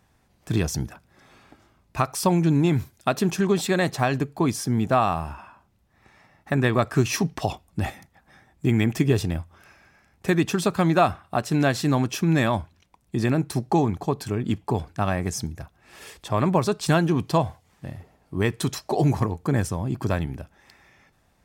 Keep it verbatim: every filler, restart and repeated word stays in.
들으셨습니다. 박성준님, 아침 출근 시간에 잘 듣고 있습니다. 핸델과 그 슈퍼. 네, 닉네임 특이하시네요. 테디 출석합니다. 아침 날씨 너무 춥네요. 이제는 두꺼운 코트를 입고 나가야겠습니다. 저는 벌써 지난주부터 네, 외투 두꺼운 거로 꺼내서 입고 다닙니다.